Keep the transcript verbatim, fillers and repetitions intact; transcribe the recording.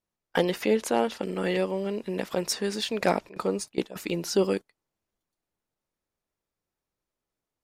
Eine Vielzahl von Neuerungen in der französischen Gartenkunst geht auf ihn zurück.